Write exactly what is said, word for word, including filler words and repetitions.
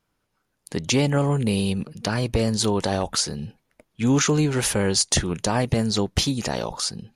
The general name dibenzodioxin usually refers to dibenzo-"p"-dioxin.